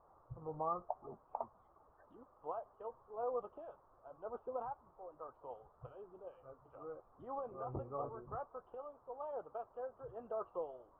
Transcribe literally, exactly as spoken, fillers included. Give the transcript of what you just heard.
I'm a monster. You flat killed Slayer with a kiss. I've never seen that happen before in Dark Souls. Today's the day. That's great. You win nothing but regret for killing Slayer, the best character in Dark Souls.